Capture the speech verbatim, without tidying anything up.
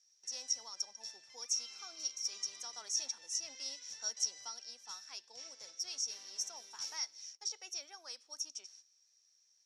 今天前往总统府坡七抗议，随即遭到了现场的限逼，和警方依妨害公务等罪嫌移送法办。但是北检认为坡七只